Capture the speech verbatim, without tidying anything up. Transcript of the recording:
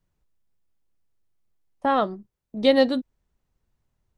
Tamam. Gene de